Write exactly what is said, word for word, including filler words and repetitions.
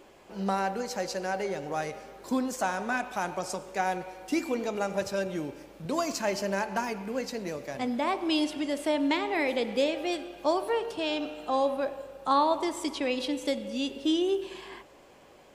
มาด้วยชัยชนะได้อย่างไรคุณสามารถผ่านประสบการณ์ที่คุณกำลังเผชิญอยู่ด้วยชัยชนะได้ด้วยเช่นเดียวกัน And that means with the same manner that David overcame over all the situations that he